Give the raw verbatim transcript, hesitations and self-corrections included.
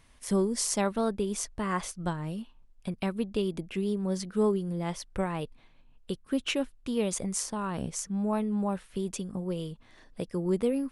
So several days passed by, and every day the dream was growing less bright. A creature of tears and sighs, more and more fading away, like a withering